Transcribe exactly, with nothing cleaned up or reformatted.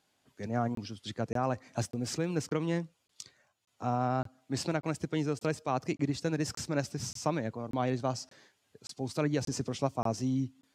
Geniální, můžu to říkat já, ale já si to myslím neskromně. A my jsme nakonec ty peníze dostali zpátky, i když ten risk jsme nesli sami. Jako normálně, když vás spousta lidí asi si prošla fází